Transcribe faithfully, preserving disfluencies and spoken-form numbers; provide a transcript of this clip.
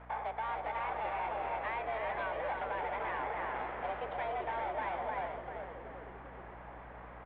The dog that I had, I didn't um, talk about it in the house. And if you train a dog right, right.